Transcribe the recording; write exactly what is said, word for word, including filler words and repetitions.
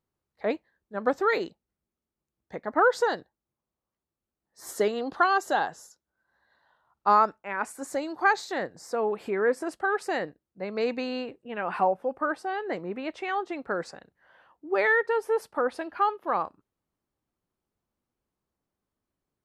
Okay. Number three, pick a person. Same process. Um, ask the same questions. So here is this person. They may be, you know, a helpful person. They may be a challenging person. Where does this person come from?